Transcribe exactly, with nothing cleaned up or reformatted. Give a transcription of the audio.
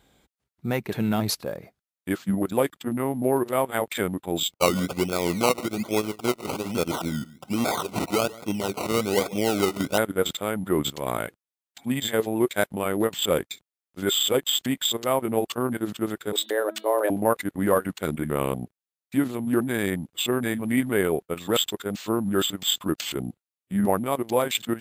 Make it a nice day. If you would like to know more about how chemicals are used in our marketing for the purpose of medicine, please subscribe to my channel at more will be added as time goes by. Please have a look at my website. This site speaks about an alternative to the conspiratorial market we are depending on. Give them your name, surname and email address to confirm your subscription. You are not obliged to.